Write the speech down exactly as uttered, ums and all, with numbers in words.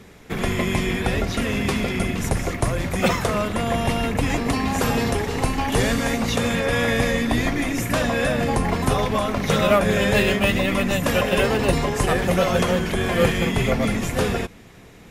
Yemeğini yemeden, götüremeden, aklıma götürüp o zaman.